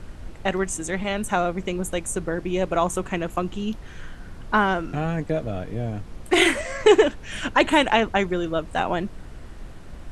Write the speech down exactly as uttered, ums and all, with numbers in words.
Edward Scissorhands, how everything was like suburbia, but also kind of funky. Um, I get that, yeah. I kind I, I really loved that one.